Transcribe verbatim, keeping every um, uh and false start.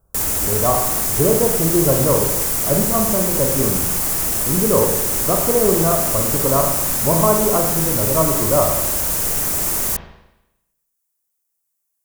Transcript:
లేదా గ్రేటర్ చండీగఢ్లో అధికాంశాన్ని కలిగి ఉంది. ఇందులో ప్రక్కనే ఉన్న పంచకుల, మొహాలీ ఆశ్రయ నగరాలు కూడా